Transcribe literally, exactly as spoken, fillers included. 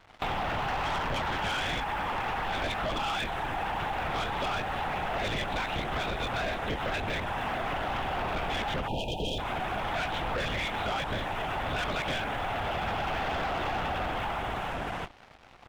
Defending. That's really exciting. Level again.